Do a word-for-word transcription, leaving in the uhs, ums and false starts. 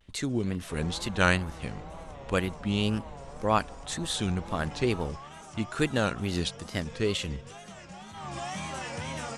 two women friends to dine with him, but it being brought too soon upon table, he could not resist the temptation.